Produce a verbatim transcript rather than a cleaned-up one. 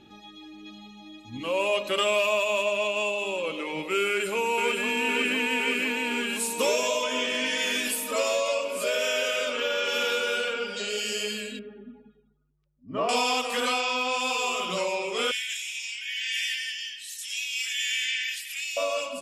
На Краловій горі стоїть стром зелений, на Краловій горі стоїть стром